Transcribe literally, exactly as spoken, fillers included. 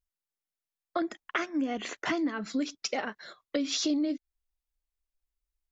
Ond angerdd pennaf Lydia oedd llenyddiaeth.